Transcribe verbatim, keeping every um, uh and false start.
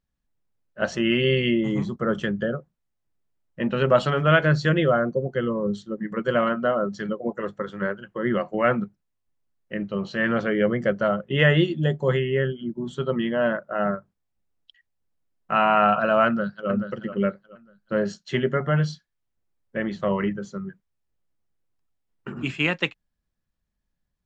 así Ujú. súper ochentero. Entonces va sonando la canción y van como que los, los miembros de la banda van siendo como que los personajes del juego y va jugando. Entonces, no sé, yo me encantaba. Y ahí le cogí el gusto también a, a, a, a la banda, a la banda en particular. Entonces, Chili Peppers, de mis favoritas también. Y fíjate